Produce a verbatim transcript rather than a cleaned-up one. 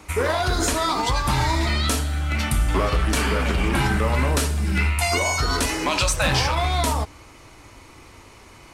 There's no home. A lot of people got the blues and don't know it. Rock it. Mangia Station.